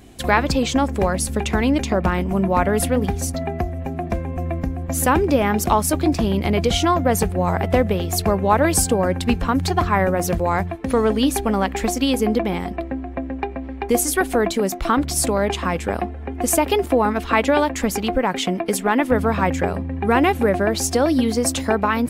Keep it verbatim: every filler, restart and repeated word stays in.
gravitational force for turning the turbine when water is released. Some dams also contain an additional reservoir at their base where water is stored to be pumped to the higher reservoir for release when electricity is in demand. This is referred to as pumped storage hydro. The second form of hydroelectricity production is run-of-river hydro. Run-of-river still uses turbines